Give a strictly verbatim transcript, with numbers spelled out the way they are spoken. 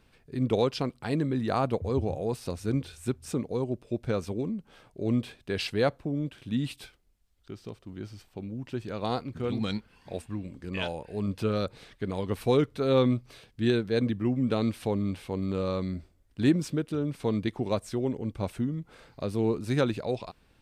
in Deutschland eine Milliarde Euro aus. Das sind siebzehn Euro pro Person. Und der Schwerpunkt liegt, Christoph, du wirst es vermutlich erraten können. Blumen. Auf Blumen, genau. Ja. Und äh, genau, gefolgt, ähm, wir werden die Blumen dann von, von ähm, Lebensmitteln, von Dekoration und Parfüm. Also sicherlich auch